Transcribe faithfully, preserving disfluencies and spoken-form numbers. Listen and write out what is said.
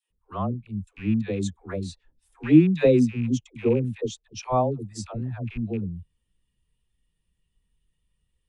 run in three days' grace, three days in which to go and fetch the child of this unhappy woman.